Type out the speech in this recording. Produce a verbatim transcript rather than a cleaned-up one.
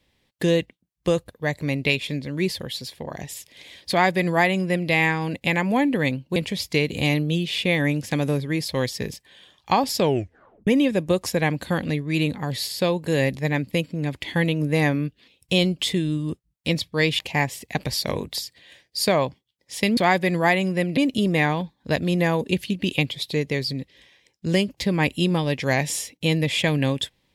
good book recommendations and resources for us. So I've been writing them down, and I'm wondering, interested in me sharing some of those resources. Also, many of the books that I'm currently reading are so good that I'm thinking of turning them into Inspiration Cast episodes. So send. So I've been writing them in email. Let me know if you'd be interested. There's a link to my email address in the show notes.